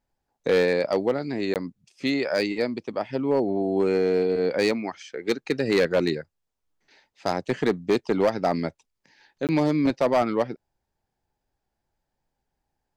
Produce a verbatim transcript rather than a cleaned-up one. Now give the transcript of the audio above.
آه، اولا هي في ايام بتبقى حلوه وايام وحشه، غير كده هي غاليه فهتخرب بيت الواحد عامه. المهم طبعا الواحد